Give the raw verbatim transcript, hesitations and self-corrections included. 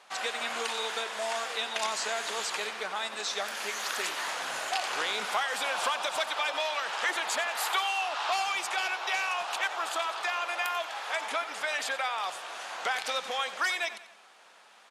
Getting into it a little bit more in Los Angeles, getting behind this young Kings team. Green fires it in front, deflected by Moeller. Here's a chance, Stoll. Oh, he's got him down. Kiprusoff down and out, and couldn't finish it off. Back to the point, Green again.